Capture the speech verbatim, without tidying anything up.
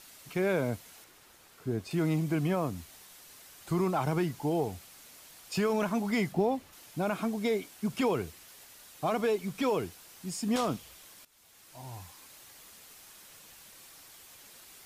이렇게 그 지영이 힘들면 둘은 아랍에 있고 지영은 한국에 있고 나는 한국에 육 개월 아랍에 육 개월 있으면 어.